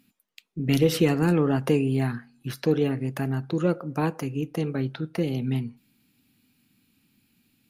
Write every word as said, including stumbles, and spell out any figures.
Berezia da lorategia, historiak eta naturak bat egiten baitute hemen.